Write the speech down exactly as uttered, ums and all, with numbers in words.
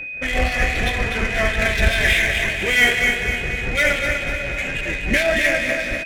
We're, we're millions